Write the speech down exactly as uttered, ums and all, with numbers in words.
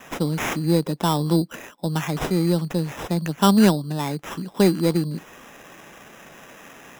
所谓喜悦的道路，我们还是用这三个方面，我们来体会耶利米。